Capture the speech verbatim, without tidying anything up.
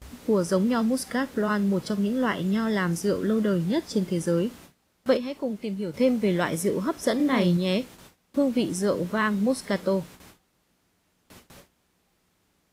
của giống nho Muscat Blanc, một trong những loại nho làm rượu lâu đời nhất trên thế giới. Vậy hãy cùng tìm hiểu thêm về loại rượu hấp dẫn này nhé. Hương vị rượu vang Moscato.